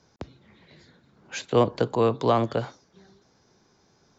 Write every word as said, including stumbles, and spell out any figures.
что такое планка